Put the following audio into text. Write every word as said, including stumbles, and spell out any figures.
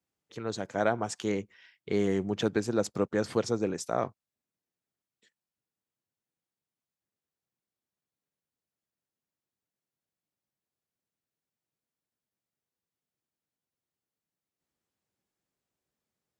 quien lo sacara más que eh, muchas veces las propias fuerzas del Estado.